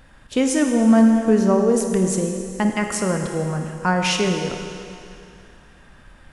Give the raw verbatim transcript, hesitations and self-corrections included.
She's a woman who is always busy, an excellent woman, I assure you.